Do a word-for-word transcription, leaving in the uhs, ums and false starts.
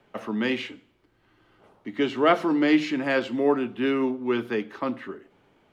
Reformation. Because Reformation has more to do with a country.